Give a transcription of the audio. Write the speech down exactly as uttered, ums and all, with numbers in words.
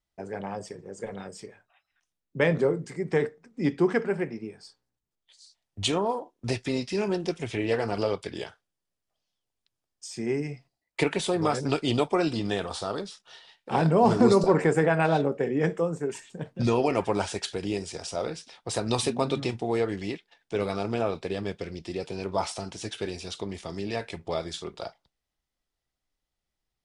Ya es ganancia, ya es ganancia. Ven, yo, te- ¿y tú qué preferirías? Yo definitivamente preferiría ganar la lotería. Sí, Creo que soy más, bueno. no- y no por el dinero, ¿sabes? Ah, Eh, no, me no gusta, porque se gana la lotería entonces. no, bueno, por las experiencias, ¿sabes? O sea, no sé cuánto Mm, tiempo voy a vivir, pero ganarme la lotería me permitiría tener bastantes experiencias con mi familia que pueda disfrutar.